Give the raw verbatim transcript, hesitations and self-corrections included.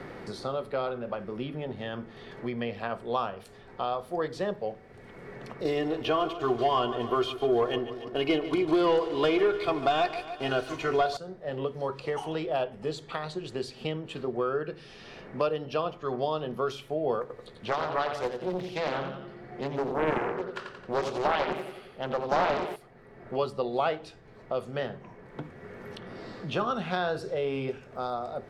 the Son of God, and that by believing in him we may have life. Uh, for example, in John chapter one and verse four, and, and again, we will later come back in a future lesson and look more carefully at this passage, this hymn to the Word. But in John chapter one and verse four, John writes that in him, in the Word, was life, and the life was the light of men. John has a, uh, a